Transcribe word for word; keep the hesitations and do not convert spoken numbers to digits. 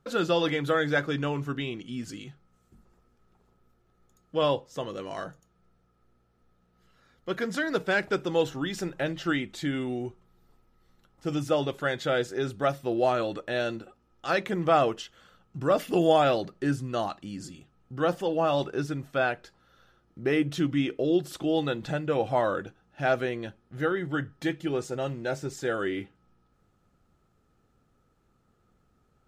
Zelda games aren't exactly known for being easy. Well, some of them are. But considering the fact that the most recent entry to to the Zelda franchise is Breath of the Wild, and I can vouch, Breath of the Wild is not easy. Breath of the Wild is in fact made to be old school Nintendo hard, having very ridiculous and unnecessary